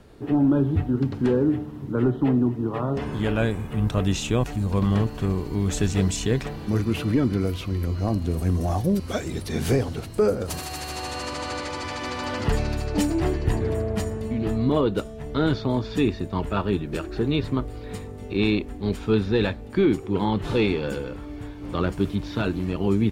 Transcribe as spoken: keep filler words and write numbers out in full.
Il y a là une tradition qui remonte au seizième siècle. Moi, je me souviens de la leçon inaugurale de Raymond Aron. Bah, il était vert de peur. Une mode insensée s'est emparée du bergsonisme et on faisait la queue pour entrer euh, dans la petite salle numéro huit.